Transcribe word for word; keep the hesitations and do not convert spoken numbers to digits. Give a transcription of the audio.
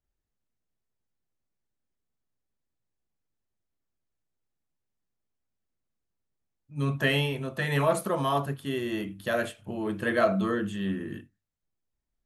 Não tem, não tem nenhum astronauta que, que era, tipo, entregador de,